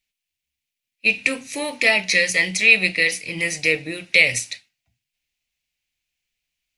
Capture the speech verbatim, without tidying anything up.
He took four catches and three wickets in his debut Test.